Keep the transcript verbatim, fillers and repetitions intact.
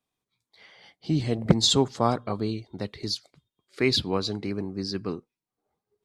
He had been so far away that his face wasn't even visible.